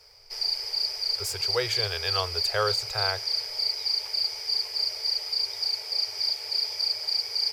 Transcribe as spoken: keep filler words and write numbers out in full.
the situation and in on the terrorist attack.